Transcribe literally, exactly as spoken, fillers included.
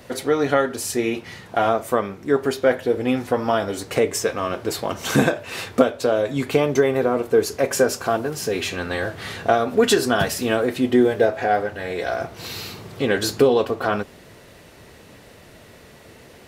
It's really hard to see uh, from your perspective and even from mine. There's a keg sitting on it, this one. But uh, you can drain it out if there's excess condensation in there, um, which is nice, you know, if you do end up having a, uh, you know, just build up of condensation.